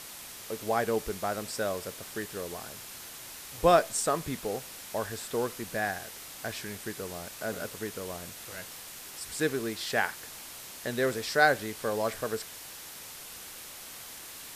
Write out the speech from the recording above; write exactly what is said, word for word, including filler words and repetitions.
like wide open by themselves at the free throw line. But some people are historically bad at shooting free throw line at, at the free throw line. Correct. Specifically Shaq. And there was a strategy for a large part of his